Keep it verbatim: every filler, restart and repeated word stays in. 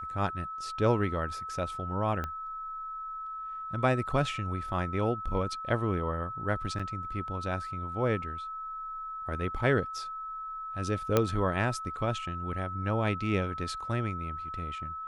the continent still regard a successful marauder. And by the question we find the old poets everywhere representing the people as asking of voyagers, are they pirates? As if those who are asked the question would have no idea of disclaiming the imputation,